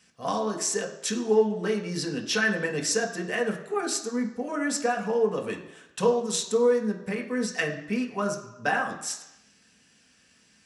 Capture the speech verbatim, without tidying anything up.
All except two old ladies and a Chinaman accepted, and of course the reporters got hold of it, told the story in the papers, and Pete was bounced.